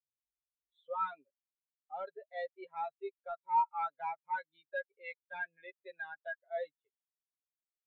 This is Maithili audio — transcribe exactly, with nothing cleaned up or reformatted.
स्वांग अर्ध-ऐतिहासिक कथा आ गाथा गीतक एकटा नृत्य नाटक अछि।